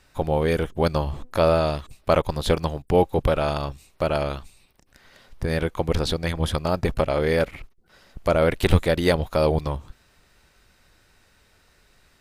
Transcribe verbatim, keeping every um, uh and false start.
como ver, bueno, cada, para conocernos un poco, para, para tener conversaciones emocionantes, para ver, para ver qué es lo que haríamos cada uno.